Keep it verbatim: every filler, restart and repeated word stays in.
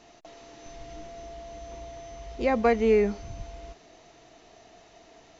я болею